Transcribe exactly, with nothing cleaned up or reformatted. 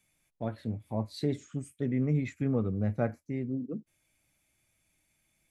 Bak şimdi Hatshepsut dediğini hiç duymadım. Nefertiti'yi duydum.